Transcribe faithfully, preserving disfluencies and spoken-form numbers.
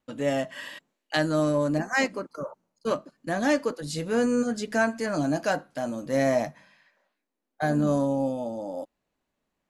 ので、あの、長いこと、そう、長いこと自分の時間っていうのがなかったので、あの、